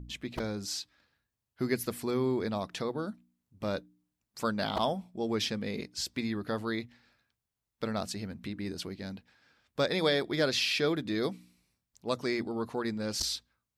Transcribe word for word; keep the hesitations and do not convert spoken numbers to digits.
because who gets the flu in October? But for now, we'll wish him a speedy recovery. Better not see him in P B this weekend. But anyway, we got a show to do. Luckily, we're recording this